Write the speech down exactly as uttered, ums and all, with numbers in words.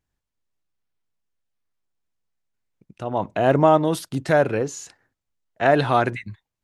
Tamam. Hermanos Gutierrez, El Hardin.